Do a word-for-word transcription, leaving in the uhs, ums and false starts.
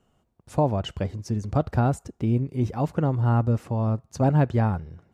Vorwort sprechen zu diesem Podcast, den ich aufgenommen habe vor zweieinhalb Jahren.